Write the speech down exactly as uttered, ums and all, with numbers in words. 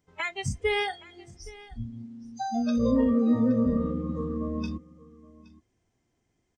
and it's still, and it's still. Mm-hmm.